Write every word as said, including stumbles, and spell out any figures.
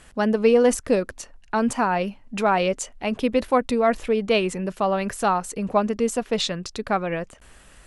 When the veal is cooked, untie, dry it, and keep it for two or three days in the following sauce in quantity sufficient to cover it.